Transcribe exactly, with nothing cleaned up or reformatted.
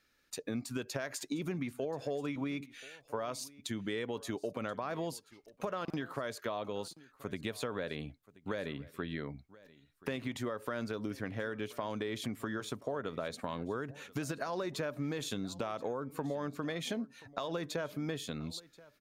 t- into the text even before Holy Week for us to be able to open our Bibles, put on your Christ goggles, for the gifts are ready, ready for you. Thank you to our friends at Lutheran Heritage Foundation for your support of Thy Strong Word. Visit L H F missions dot org for more information, L H F missions